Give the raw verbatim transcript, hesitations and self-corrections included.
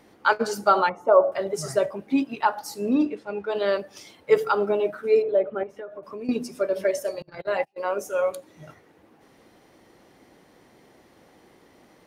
I'm just by myself, and this right. is like completely up to me if I'm gonna if I'm gonna create like myself a community for the first time in my life, you know. So yeah.